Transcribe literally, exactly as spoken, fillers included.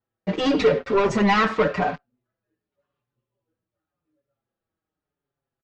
Egypt was in Africa.